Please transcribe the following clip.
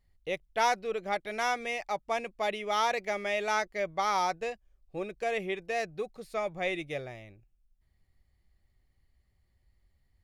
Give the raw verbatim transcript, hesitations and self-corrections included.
एकटा दुर्घटनामे अपन परिवार गमएलाक बाद हुनकर हृदय दुःख सँ भरि गेलनि।